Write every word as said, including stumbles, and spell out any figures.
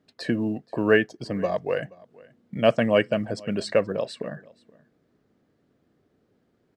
to Great Zimbabwe. Nothing like them has been discovered elsewhere.